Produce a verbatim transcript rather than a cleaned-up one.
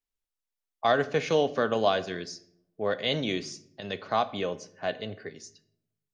Artificial fertilizers were in use and the crop yields had increased.